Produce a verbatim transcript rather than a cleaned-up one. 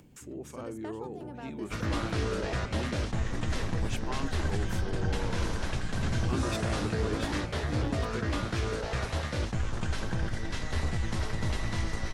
four or five so year old, he was responsible for understanding places.